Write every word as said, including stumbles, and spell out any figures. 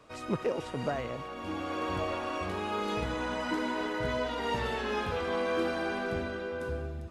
Smells so bad.